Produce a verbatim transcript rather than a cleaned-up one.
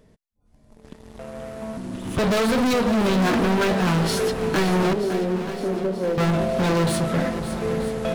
For those of you who may not know my past, I am no Lucifer.